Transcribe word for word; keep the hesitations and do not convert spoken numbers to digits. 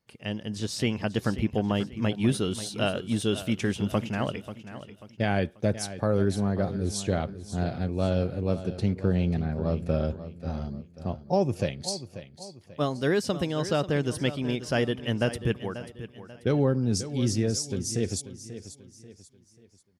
and, and just seeing how different people might might use those uh, use those features and functionality. Yeah, that's part of the reason why I got into this job. I, I love I love the tinkering, and I love the um, all, all the things. Well, there is something else out there that's making me excited, and that's Bitwarden. Bitwarden is the easiest and safest.